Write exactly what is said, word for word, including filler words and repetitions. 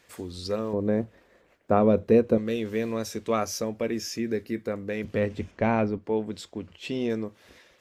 fusão, né? Tava até também vendo uma situação parecida aqui também, perto de casa, o povo discutindo.